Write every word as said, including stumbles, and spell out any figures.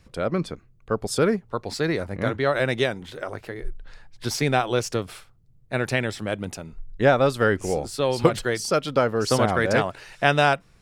To Edmonton. Purple City? Purple City, I think yeah. that'd be all right. And again, like just seeing that list of entertainers from Edmonton. Yeah, that was very cool. So, so much great. Such a diverse So sound, much great eh? talent. And that